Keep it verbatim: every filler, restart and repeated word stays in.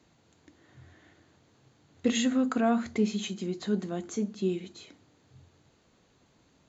биржевой крах тысяча девятьсот двадцать девять